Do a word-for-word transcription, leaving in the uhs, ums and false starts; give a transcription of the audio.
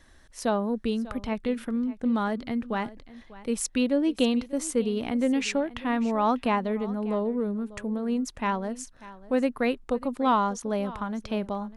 So, being protected from the mud and wet, they speedily gained the city, and in a short time were all gathered in the low room of Tourmaline's palace, where the great book of laws lay upon a table.